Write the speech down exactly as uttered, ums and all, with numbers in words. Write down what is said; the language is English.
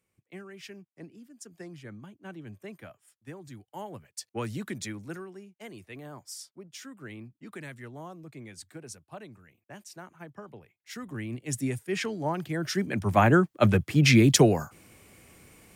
aeration, and even some things you might not even think of. They'll do all of it, while you can do literally anything else. With TruGreen, you can have your lawn looking as good as a putting green. That's not hyperbole. TruGreen is the official lawn care treatment provider of the P G A Tour.